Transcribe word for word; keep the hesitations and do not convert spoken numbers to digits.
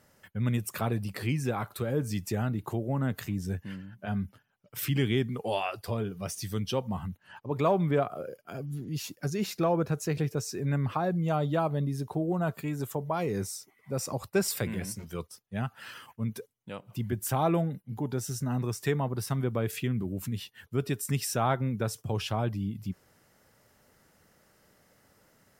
wenn man jetzt gerade die Krise aktuell sieht, ja, die Corona-Krise, mhm. ähm, viele reden, oh toll, was die für einen Job machen. Aber glauben wir, ich, also ich glaube tatsächlich, dass in einem halben Jahr, ja, wenn diese Corona-Krise vorbei ist, dass auch das vergessen mhm. wird, ja. Und ja. die Bezahlung, gut, das ist ein anderes Thema, aber das haben wir bei vielen Berufen. Ich würde jetzt nicht sagen, dass pauschal die, die